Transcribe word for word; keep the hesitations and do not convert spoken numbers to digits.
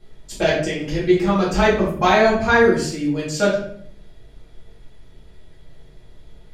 Prospecting can become a type of biopiracy when such